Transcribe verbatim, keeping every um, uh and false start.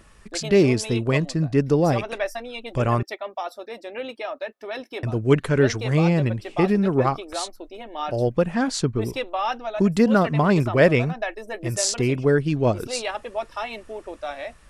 Six days they went and did the like, but on and the woodcutters ran and hid in the rocks, all but Hassebu, who did not mind wetting and stayed where he was.